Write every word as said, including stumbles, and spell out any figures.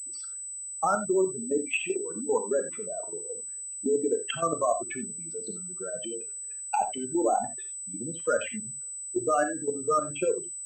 I'm going to make sure you are ready for that world. You'll get a ton of opportunities as an undergraduate. Actors will act, even as freshmen. Designers will design shows.